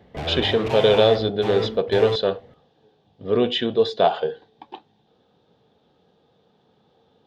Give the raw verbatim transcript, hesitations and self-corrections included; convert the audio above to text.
Przy się parę razy dymem z papierosa, wrócił do Stachy.